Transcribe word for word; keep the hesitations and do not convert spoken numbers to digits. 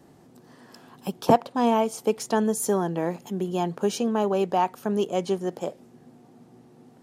I kept my eyes fixed on the cylinder and began pushing my way back from the edge of the pit.